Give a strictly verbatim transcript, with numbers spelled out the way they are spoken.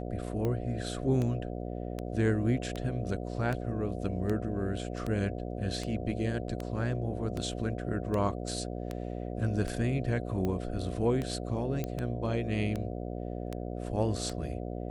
Before he swooned, there reached him the clatter of the murderer's tread as he began to climb over the splintered rocks, and the faint echo of his voice calling him by name. Falsely,